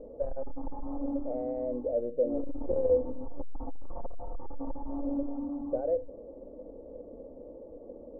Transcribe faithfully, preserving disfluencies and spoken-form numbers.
and everything is good. Got it?